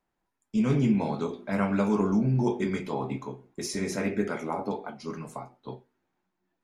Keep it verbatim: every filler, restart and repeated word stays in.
In ogni modo era un lavoro lungo e metodico, e se ne sarebbe parlato a giorno fatto.